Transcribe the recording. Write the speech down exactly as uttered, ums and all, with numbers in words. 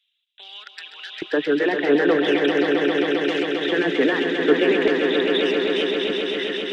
Estación de la cadena nacional. No tiene que